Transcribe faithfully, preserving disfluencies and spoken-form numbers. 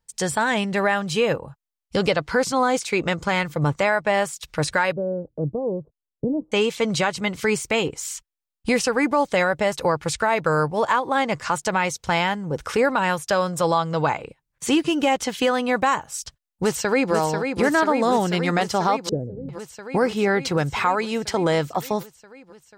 designed around you. You'll get a personalized treatment plan from a therapist, prescriber, or both in a safe and judgment-free space. Your Cerebral therapist or prescriber will outline a customized plan with clear milestones along the way, so you can get to feeling your best. With Cerebral, with Cerebral you're not Cerebral, alone Cerebral, in your mental Cerebral, health journey. Cerebral, We're here to empower you to live a full...